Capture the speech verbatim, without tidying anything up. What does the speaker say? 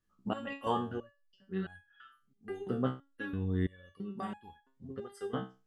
ba mẹ con thôi, bởi vì là bố tôi mất từ hồi, ờ, tôi ba tuổi, bố tôi mất sớm lắm.